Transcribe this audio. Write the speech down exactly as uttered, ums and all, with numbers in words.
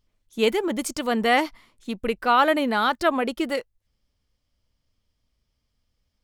எத மிதிச்சிட்டு வந்த, இப்படி காலணி நாற்றம் அடிக்குது.